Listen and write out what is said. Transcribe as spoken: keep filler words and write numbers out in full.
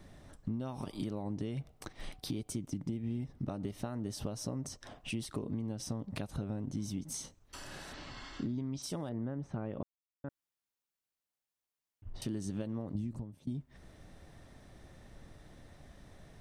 nord-irlandais qui était du début bah, des fins des soixante jusqu'au dix-neuf cent quatre-vingt-dix-huit. L'émission elle-même s'arrête sur les événements du conflit.